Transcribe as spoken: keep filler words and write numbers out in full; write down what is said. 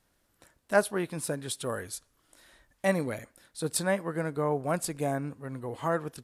That's where you can send your stories. Anyway, so tonight we're going to go, once again, we're going to go hard with the